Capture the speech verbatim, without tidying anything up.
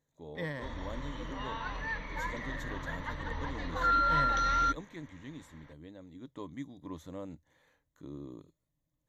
고 예. 또 무한히 이걸로 시장 전체를 장악하기는 어려운 것이 예. 엄격한 규정이 있습니다. 왜냐하면 이것도 미국으로서는 그